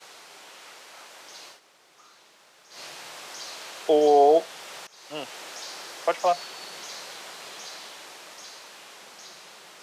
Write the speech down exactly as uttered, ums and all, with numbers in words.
Ou... Hum, pode falar.